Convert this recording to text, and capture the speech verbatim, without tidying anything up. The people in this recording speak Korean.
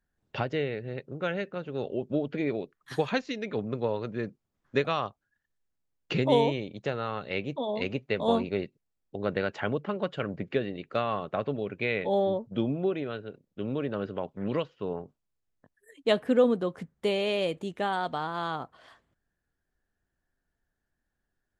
과제 응가를 해가지고 어, 뭐 어떻게 뭐 할 수 있는 게 없는 거야. 근데 내가 어, 괜히 있잖아. 애기 어, 애기 때 뭐 어, 이거 뭔가 내가 잘못한 것처럼 느껴지니까 나도 모르게 어. 눈물이 나면서 눈물이 나면서 막 울었어. 야, 그러면 너 그때 네가 막